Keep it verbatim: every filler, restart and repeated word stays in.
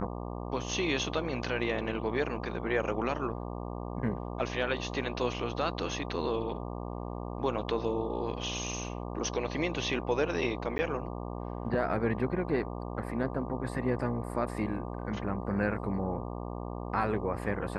Pues sí, eso también entraría en el gobierno, que debería regularlo. Mm. Al final ellos tienen todos los datos y todo... Bueno, todos los conocimientos y el poder de cambiarlo, ¿no? Ya, a ver, yo creo que al final tampoco sería tan fácil, en plan, poner como algo a hacer. O sea,